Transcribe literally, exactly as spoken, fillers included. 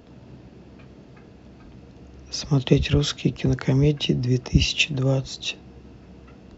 смотреть русские кинокомедии две тысячи двадцать